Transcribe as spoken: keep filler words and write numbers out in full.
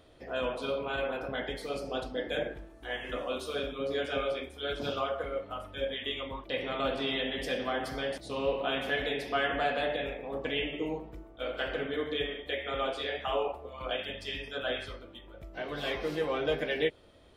I observed my mathematics was much better, and also in those years I was influenced a lot uh, after reading about technology and its advancements. So I felt inspired by that and uh, dreamed to uh, contribute in technology and how uh, I can change the lives of the people. I would like to give all the credit